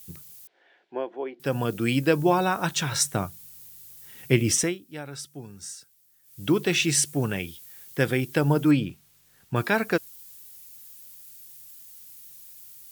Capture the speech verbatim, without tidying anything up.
Mă voi tămădui de boala aceasta. Elisei i-a răspuns: du-te și spune-i, te vei tămădui, măcar că